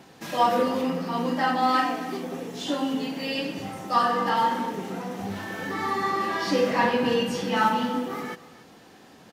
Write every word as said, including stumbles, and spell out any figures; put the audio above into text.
পরম ক্ষমতাময় সঙ্গীতের করতাল সেখানে পেয়েছি আমি